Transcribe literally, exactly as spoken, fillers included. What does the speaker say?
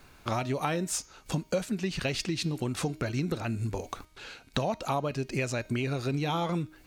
Radio eins vom öffentlich-rechtlichen Rundfunk Berlin-Brandenburg. Dort arbeitet er seit mehreren Jahren